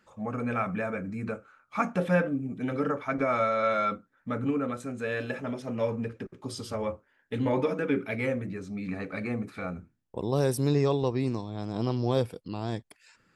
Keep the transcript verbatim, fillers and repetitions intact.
مرة نلعب لعبة جديدة، حتى فاهم نجرب حاجة مجنونة مثلا زي اللي احنا مثلا نقعد نكتب قصة سوا. الموضوع ده بيبقى جامد يا زميلي، هيبقى جامد فعلا. والله يا زميلي يلا بينا، يعني انا موافق معاك.